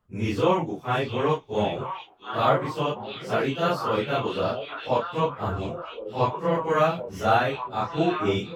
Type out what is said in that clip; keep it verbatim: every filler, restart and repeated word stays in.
নিজৰ গোসাঁই ঘৰত কওঁ। তাৰ পিছত চাৰিটা ছয়টা বজাত সত্ৰত আহোঁ, সত্ৰৰ পৰা যাই আকৌ এই